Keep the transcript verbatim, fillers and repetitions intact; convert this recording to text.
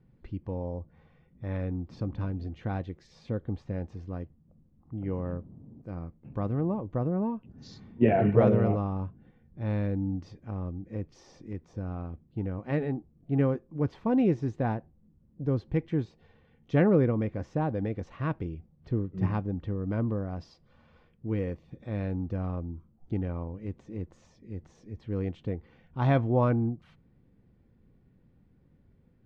people, and sometimes in tragic circumstances, like your uh, brother-in-law, brother-in-law, yeah, your brother-in-law, and um, it's it's uh, you know, and and you know what's funny is is that those pictures generally don't make us sad; they make us happy to mm. to have them to remember us with, and um, you know, it's it's it's it's really interesting. I have one